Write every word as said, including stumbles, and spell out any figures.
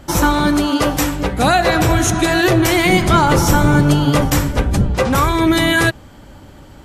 आसानी करे मुश्किल में आसानी।